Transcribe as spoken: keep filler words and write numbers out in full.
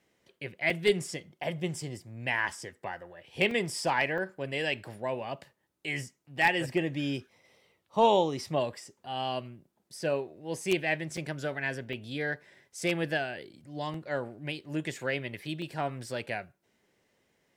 If Edvinsson, Edvinsson is massive, by the way. Him and Seider, when they like grow up, is that is going to be holy smokes. Um, so we'll see if Edvinsson comes over and has a big year. Same with uh, Lung or Lucas Raymond. If he becomes like a